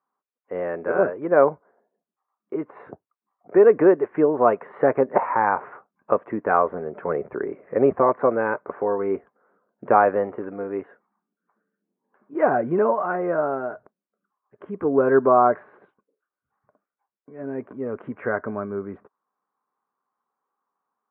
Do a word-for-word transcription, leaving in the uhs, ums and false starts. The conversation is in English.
And, uh, you know, it's been a good, it feels like, second half of two thousand twenty-three. Any thoughts on that before we dive into the movies? Yeah, you know, I uh, keep a letterbox, and I, you know, keep track of my movies.